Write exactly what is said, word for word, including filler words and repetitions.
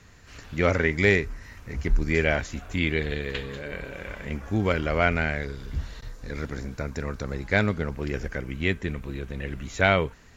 Yo arreglé eh, que pudiera asistir eh, en Cuba, en La Habana, el, el representante norteamericano, que no podía sacar billete, no podía tener visado.